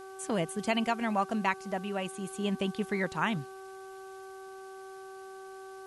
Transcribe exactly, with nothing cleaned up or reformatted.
It's Lieutenant Governor. Welcome back to W I C C, and thank you for your time.